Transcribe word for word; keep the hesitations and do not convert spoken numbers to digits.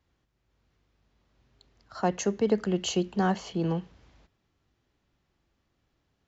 хочу переключить на афину